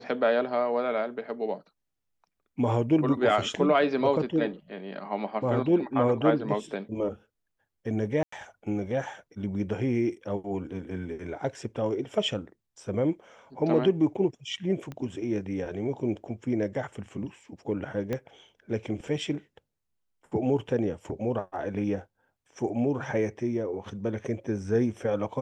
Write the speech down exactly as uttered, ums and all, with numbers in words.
بتحب عيالها ولا العيال بيحبوا بعض. ما هو دول كله بيبقوا بيع... كله فاشلين عايز يموت فقط. التاني، يعني هم ما حرفيا هو وصلوا دول ما لمرحلة هو إنه عايز دول يموت بص التاني. ما النجاح النجاح اللي بيضاهيه او ال- ال- ال- العكس بتاعه الفشل. تمام. هم دول تمام. بيكونوا فاشلين في الجزئية دي، يعني ممكن يكون في نجاح في الفلوس وفي كل حاجة، لكن فاشل في امور تانية، في امور عائلية، في امور حياتية، واخد بالك انت ازاي، في علاقات